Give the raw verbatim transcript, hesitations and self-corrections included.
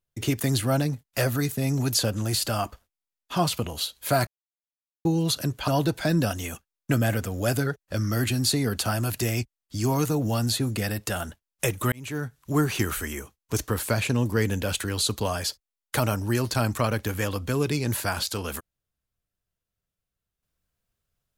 To keep things running, everything would suddenly stop. Hospitals, factories, schools, and all depend on you. No matter the weather, emergency, or time of day, you're the ones who get it done. At Grainger, we're here for you with professional-grade industrial supplies. Count on real-time product availability and fast delivery.